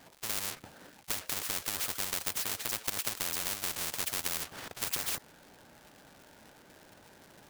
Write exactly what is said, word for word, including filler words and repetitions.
megfelel túl sok embert a céghez, akkor most akkor ezen aggódunk, hogy hogyan bocsássuk.